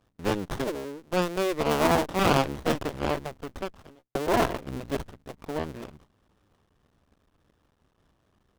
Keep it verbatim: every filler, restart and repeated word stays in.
then two, they may that at all times they could have the protection of the law in the District of Columbia.